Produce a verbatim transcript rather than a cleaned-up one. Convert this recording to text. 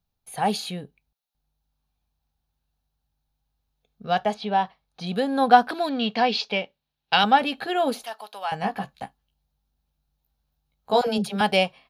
最終。私は自分の学問に対してあまり苦労したことはなかった。今日まで